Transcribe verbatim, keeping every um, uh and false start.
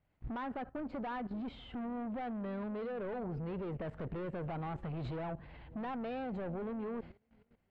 Mas a quantidade de chuva não melhorou os níveis das represas da nossa região. Na média, o volume